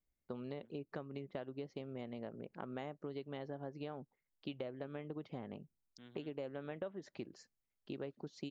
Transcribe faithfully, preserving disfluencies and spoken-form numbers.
तुमने एक कंपनी चालू किया, सेम मैंने कंपनी। अब मैं प्रोजेक्ट में ऐसा फंस गया हूँ कि डेवलपमेंट कुछ है नहीं। ठीक है, हम्म। डेवलपमेंट ऑफ स्किल्स, कि भाई कुछ